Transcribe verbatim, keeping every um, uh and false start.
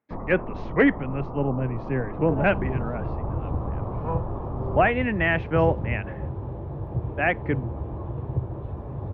Get the sweep in this little mini-series. Wouldn't that be interesting? Lightning in Nashville, man. That could